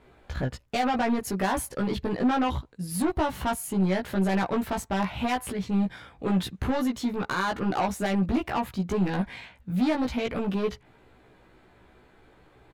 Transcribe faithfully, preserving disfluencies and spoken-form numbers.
tritt. Er war bei mir zu Gast und ich bin immer noch super fasziniert von seiner unfassbar herzlichen und positiven Art und auch seinen Blick auf die Dinge, wie er mit Hate umgeht.